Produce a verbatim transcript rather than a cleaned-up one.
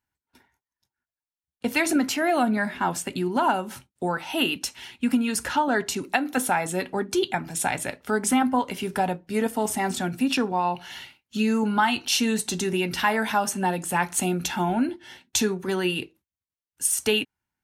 If there's a material on your house that you love or hate, you can use color to emphasize it or de-emphasize it. For example, if you've got a beautiful sandstone feature wall, you might choose to do the entire house in that exact same tone to really state